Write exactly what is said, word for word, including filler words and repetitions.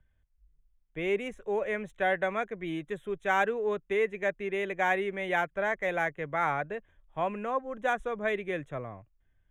Paris ओ एम्स्टर्डमक बीच सुचारू ओ तेज गति रेलगाड़ीमे यात्रा कयलाक बाद हम नव ऊर्जासँ भरि गेल छलहुँ।